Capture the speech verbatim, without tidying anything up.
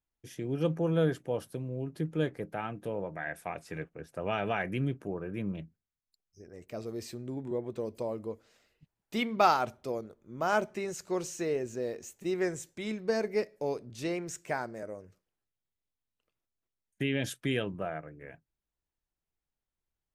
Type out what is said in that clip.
Si usa pure le risposte multiple, che tanto, vabbè, è facile questa. Vai, vai, dimmi pure, dimmi. Se nel caso avessi un dubbio, proprio te lo tolgo. Tim Burton, Martin Scorsese, Steven Spielberg o James Cameron? Steven Spielberg.